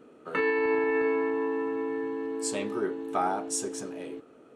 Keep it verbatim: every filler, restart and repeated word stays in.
Same group, five, six, and eight.